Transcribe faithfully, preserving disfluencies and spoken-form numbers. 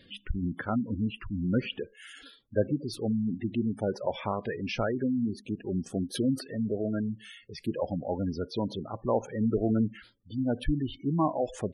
nicht tun kann und nicht tun möchte. Da geht es um gegebenenfalls auch harte Entscheidungen, es geht um Funktionsänderungen, es geht auch um Organisations- und Ablaufänderungen, die natürlich immer auch